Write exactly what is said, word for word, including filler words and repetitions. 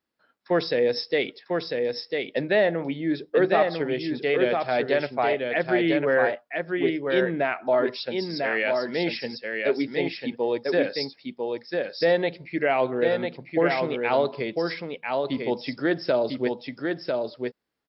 for say a state, for say a state, and then we use Earth observation data Earth to identify data everywhere, to identify everywhere in that large census area estimation that we think people exist. That we think people exist. Then a computer algorithm then a computer proportionally allocates proportionally allocates people to grid cells people with to grid cells with